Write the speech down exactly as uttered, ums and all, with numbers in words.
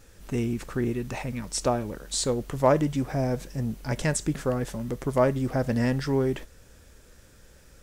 they've created the Hangout styler. So provided you have, and I can't speak for iPhone, but provided you have an Android